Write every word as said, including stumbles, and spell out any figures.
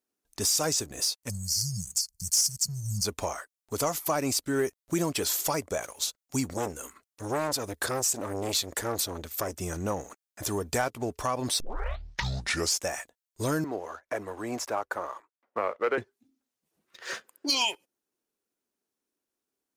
decisiveness, and resilience that sets Marines apart. With our fighting spirit, we don't just fight battles, we win them. Marines are the constant our nation counts on to fight the unknown, and through adaptable problem solving, do just that. Learn more at marines dot com. Uh, ready?